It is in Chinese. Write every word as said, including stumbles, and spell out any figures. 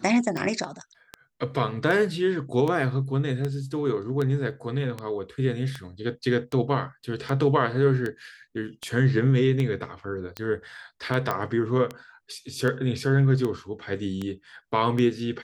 单是在哪里找的？呃，榜单其实是国外和国内它是都有。如果您在国内的话，我推荐您使用这个这个豆瓣儿，就是它豆瓣儿它就是就是全是人为那个打分儿的，就是它打，比如说肖那个《肖申克救赎》排第一，《霸王别姬》